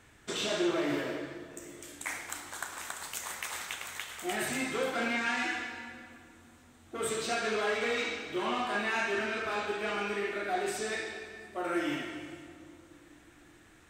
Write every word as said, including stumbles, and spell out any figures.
शब्द ऐसी दो कन्याएं को शिक्षा दिलवाई गई। दोनों कन्याएं देवेंद्र पाल विद्या मंदिर इंटर कॉलेज से पढ़ रही हैं।